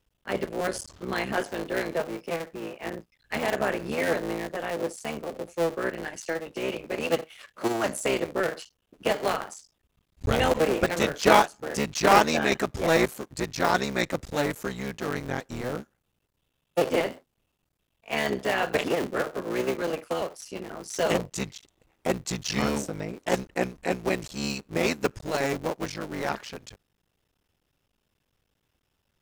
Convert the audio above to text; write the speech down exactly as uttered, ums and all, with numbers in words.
I divorced my husband during W K R P, and I had about a year in there that I was single before Bert and I started dating. But even, who would say to Bert, get lost? Right. Nobody but ever did, jo- did Johnny like make a play yeah. for? Did Johnny make a play for you during that year? He did, and uh, but he and Bert were really, really close, you know. So and did and did you consummate? and and and when he made the play, what was your reaction to?